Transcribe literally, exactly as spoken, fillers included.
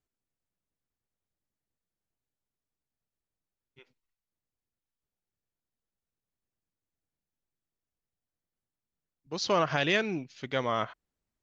بص، هو انا حاليا في جامعه،